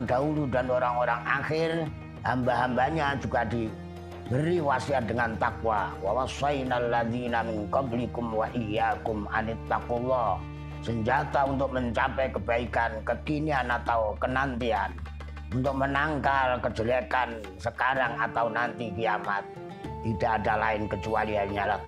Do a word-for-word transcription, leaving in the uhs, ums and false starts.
dahulu dan orang-orang akhir, hamba-hambanya juga diberi wasiat dengan takwa. Wa wasainal ladzina min qablikum wa iyyakum anittaqullah. Senjata untuk mencapai kebaikan kekinian atau kenantian, untuk menangkal kejelekan sekarang atau nanti kiamat, tidak ada lain kecuali hanyalah